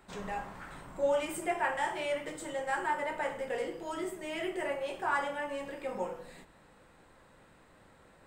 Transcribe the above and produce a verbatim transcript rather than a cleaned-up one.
പോലീസിന്റെ കണ്ണ് നേരിട്ട് ചെല്ലുന്ന നഗരപരിധികളിൽ പോലീസ് നേരിട്ടിറങ്ങി കാര്യങ്ങൾ നിയന്ത്രിക്കുമ്പോൾ